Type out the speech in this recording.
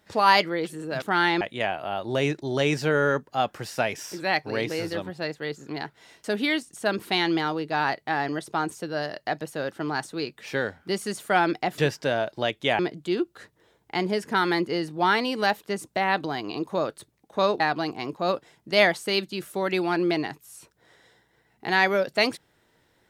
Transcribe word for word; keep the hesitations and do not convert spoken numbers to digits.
Applied racism. Crime. Yeah, uh, la- laser uh, precise Exactly, racism. laser precise racism, yeah. So here's some fan mail we got uh, in response to the episode from last week. Sure. This is from F- Just uh, like, yeah. Duke, and his comment is, whiny leftist babbling, in quotes, quote, babbling, end quote, there, saved you forty-one minutes. And I wrote, thanks